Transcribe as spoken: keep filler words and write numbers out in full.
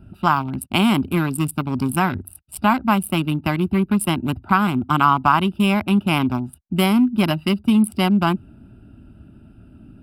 flowers, and irresistible desserts. Start by saving thirty-three percent with Prime on all body care and candles. Then get a fifteen stem bunch